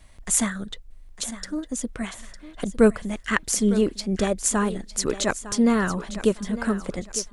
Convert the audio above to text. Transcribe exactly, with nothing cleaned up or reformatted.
A sound, gentle as a breath, had broken the absolute and dead silence which up to now had given her confidence.